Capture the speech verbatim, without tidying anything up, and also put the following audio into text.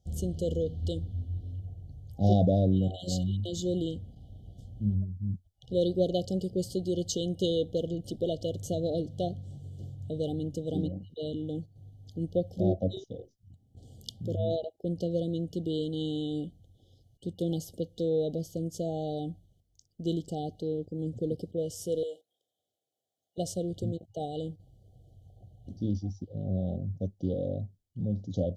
interrotte. Ah, bello. Angelina Jolie. Mm-hmm. L'ho riguardato anche questo di recente per tipo la terza volta. È veramente, veramente bello. Un po' Ah, crudo, pazzesco. però racconta veramente bene tutto un aspetto abbastanza delicato come quello che può essere la salute mentale. Sì, sì, sì, eh, infatti è molto, cioè,